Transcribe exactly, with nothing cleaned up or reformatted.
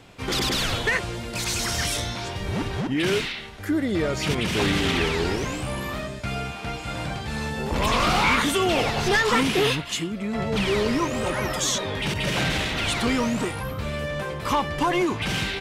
ゆっくり休むといいよ。行くぞ。頑張って。急流をもう泳ぐがごとし、人呼んでカッパ流。